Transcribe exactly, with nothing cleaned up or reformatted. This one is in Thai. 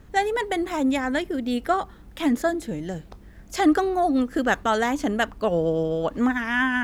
แล้วนี่มันเป็นแผนยาวแล้วอยู่ดีก็แคนเซิลเฉยเลยฉันก็งงคือแบบตอนแรกฉันแบบโกรธมาก